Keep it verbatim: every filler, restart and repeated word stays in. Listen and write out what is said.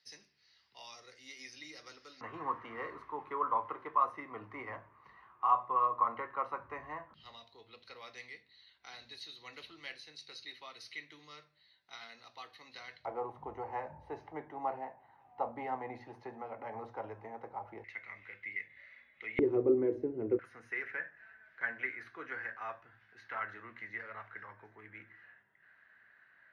और ये easily available नहीं होती है, इसको केवल डॉक्टर के पास ही मिलती है। आप कांटेक्ट कर सकते हैं, हम आपको उपलब्ध करवा देंगे। And this is wonderful medicine specially for skin tumour. And apart from that, अगर उसको जो है सिस्टमिक ट्यूमर है तब भी हम इनिशियल स्टेज में डायग्नोज कर लेते हैं तो काफ़ी अच्छा काम करती है। तो ये herbal medicine hundred percent safe है। काइंडली इसको जो है आप स्टार्ट जरूर कीजिए अगर आपके डॉग को कोई भी